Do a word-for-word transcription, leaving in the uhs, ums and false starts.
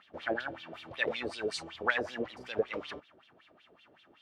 that uses resin instead of ink.